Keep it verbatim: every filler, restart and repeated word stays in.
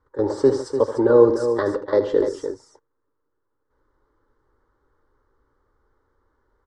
consists of nodes and edges.